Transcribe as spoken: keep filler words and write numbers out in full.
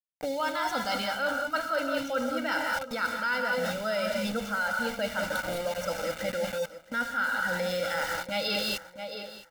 กูว่าน่าสนใจดีนะเออมันเคยมีคนที่แบบอยากได้แบบนี้เว้ยมีลูกค้าที่เคยทำกับกูลองส่งเว็บให้ดูหน้าผาทะเลอ่ะไงเองไงเอง